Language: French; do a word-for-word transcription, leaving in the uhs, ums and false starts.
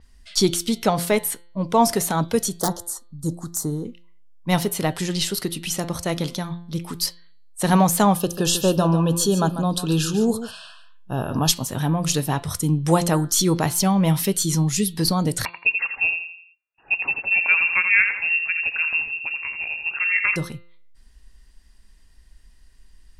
qui explique qu'en fait, on pense que c'est un petit acte d'écouter, mais en fait, c'est la plus jolie chose que tu puisses apporter à quelqu'un, l'écoute. C'est vraiment ça, en fait, que je fais dans mon métier maintenant tous les jours. Euh, moi, je pensais vraiment que je devais apporter une boîte à outils aux patients, mais en fait, ils ont juste besoin d'être... dorés.